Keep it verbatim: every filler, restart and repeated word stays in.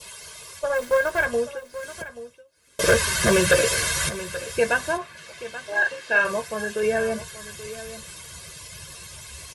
Bueno, es bueno para muchos, es bueno para muchos. Pero no me interesa, no me interesa. ¿Qué pasó? ¿Qué pasó? Estábamos cuando tú ya vienes, cuando tú ya vienes.